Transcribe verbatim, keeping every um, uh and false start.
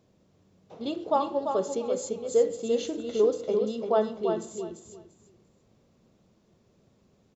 Ling Kwang Home for Senior Citizens, Yishun Close and Li Hwan Place.